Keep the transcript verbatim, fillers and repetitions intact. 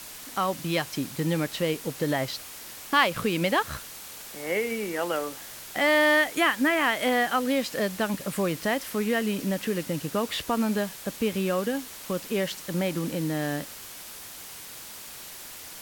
Al Biati, de nummer twee op de lijst. Hi, goedemiddag. Hey, hallo. Uh, ja, nou ja, uh, allereerst uh, dank voor je tijd. Voor jullie natuurlijk denk ik ook spannende uh, periode. Voor het eerst uh, meedoen in... Uh,